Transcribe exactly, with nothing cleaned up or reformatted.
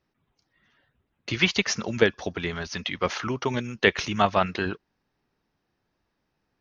Die wichtigsten Umweltprobleme sind die Überflutungen, der Klimawandel